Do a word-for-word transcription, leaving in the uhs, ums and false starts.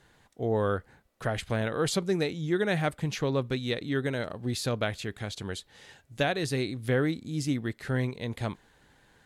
or CrashPlan or something that you're going to have control of, but yet you're going to resell back to your customers. That is a very easy recurring income.